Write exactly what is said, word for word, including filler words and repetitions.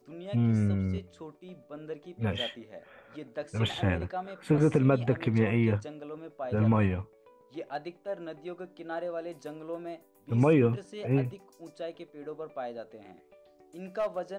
दुनिया की सबसे امم छोटी बंदर की ماشي. प्रजाति है। ये दक्षिण مشيها لك. अमेरिका में صيغة पश्चिमी المادة अमेज़न के الكيميائية जंगलों में पाई जाती है। للمية. ये अधिकतर नदियों के किनारे वाले जंगलों में बीस المية मीटर से ايه अधिक ऊंचाई के पेड़ों पर पाए जाते हैं। इनका वजन